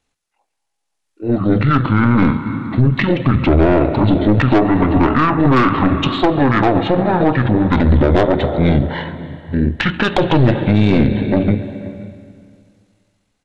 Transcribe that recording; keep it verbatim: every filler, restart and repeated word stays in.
어, 여기에 그 돈키호테 있잖아. 그래서 거기 가면은 그냥 일본의 그런 특산물이랑 선물하기 좋은 게 너무 많아가지고 뭐 티켓 같은 것도 막